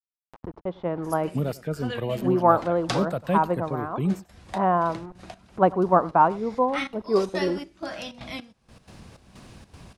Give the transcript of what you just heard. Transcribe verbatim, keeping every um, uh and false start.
statistician, like we weren't really worth having around, um, like we weren't valuable, like you would believe.